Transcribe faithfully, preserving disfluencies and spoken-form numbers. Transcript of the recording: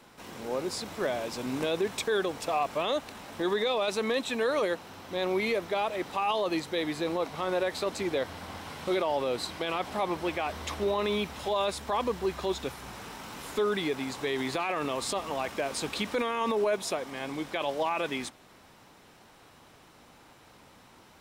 What a surprise, another turtle top, huh? Here we go. As I mentioned earlier, man, we have got a pile of these babies in. Look, behind that X L T there. Look at all those. Man, I've probably got twenty plus, probably close to thirty of these babies. I don't know, something like that. So keep an eye on the website, man. We've got a lot of these.